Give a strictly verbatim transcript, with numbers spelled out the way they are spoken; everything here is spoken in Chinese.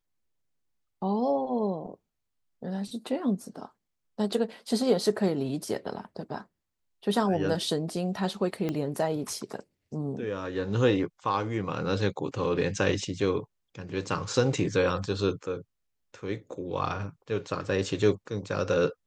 哦，原来是这样子的。那这个其实也是可以理解的啦，对吧？就像我们的人神经，它是会可以连在一起的。嗯。对啊，人会发育嘛，那些骨头连在一起就感觉长身体这样，就是的腿骨啊，就长在一起就更加的